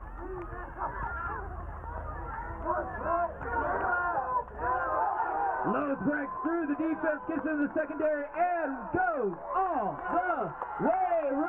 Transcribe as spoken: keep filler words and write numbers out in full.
Low breaks through the defense, gets into the secondary, and goes all the way.